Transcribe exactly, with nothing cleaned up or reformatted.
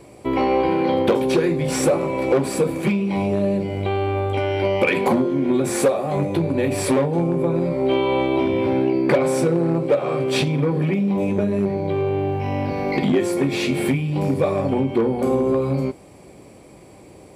Tocei visat o să fie precum lăsat unei slova, casa dacilor liberi este și fiva Moldova.